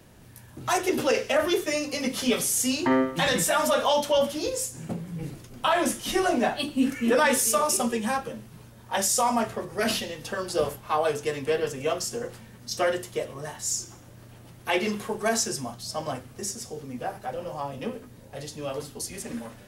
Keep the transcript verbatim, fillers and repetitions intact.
I can play everything in the key of C, and it sounds like all twelve keys? I was killing that. Then I saw something happen. I saw my progression in terms of how I was getting better as a youngster started to get less. I didn't progress as much. So I'm like, this is holding me back. I don't know how I knew it. I just knew I wasn't supposed to use it anymore.